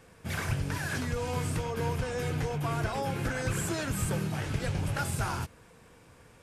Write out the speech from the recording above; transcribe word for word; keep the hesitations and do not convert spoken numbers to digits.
Yo solo vengo para ofrecer sopa y bien mostaza.